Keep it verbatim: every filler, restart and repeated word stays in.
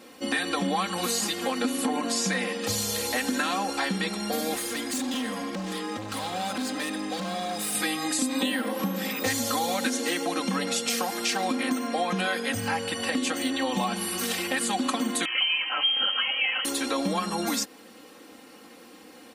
Then the one who sits on the throne said, "And now I make all things new." God has made all things new. And God is able to bring structure and order and architecture in your life. And so come to, to the one who is